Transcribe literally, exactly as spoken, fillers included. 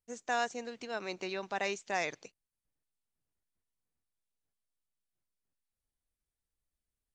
¿Qué estaba haciendo últimamente, John, para distraerte?